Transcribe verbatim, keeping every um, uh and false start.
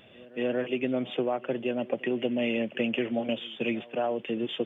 ir lyginant su vakar diena papildomai penki žmonės užsiregistravo tai viso